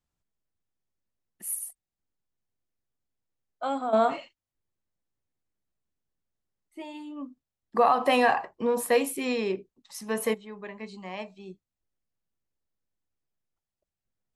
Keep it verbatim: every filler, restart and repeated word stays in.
Aham. Sim. Igual tem, a- não sei se se você viu Branca de Neve.